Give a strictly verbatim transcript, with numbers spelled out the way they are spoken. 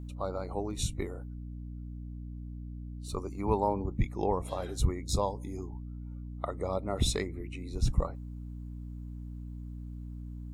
by thy Holy Spirit, so that you alone would be glorified as we exalt you, our God and our Savior, Jesus Christ.